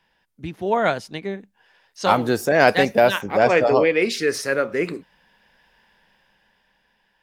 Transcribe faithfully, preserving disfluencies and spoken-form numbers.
before us, nigga. So I'm just saying, I think that's, that's, the, that's I like the, the way they should set up. They can